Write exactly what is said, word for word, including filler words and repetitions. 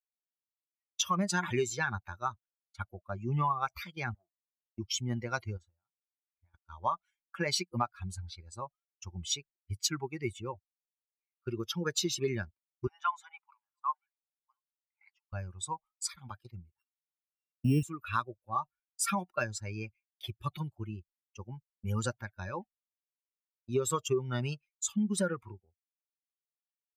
처음엔 잘 알려지지 않았다가 작곡가 윤영아가 타계한 후 육십 년대가 되어서야 대학가와 클래식 음악 감상실에서 조금씩 빛을 보게 되지요. 그리고 천구백칠십일 년 문정선이 부르면서 대중가요로서 사랑받게 됩니다. 예술 가곡과 상업가요 사이에 깊었던 골이 조금 메어졌달까요? 이어서 조영남이 선구자를 부르고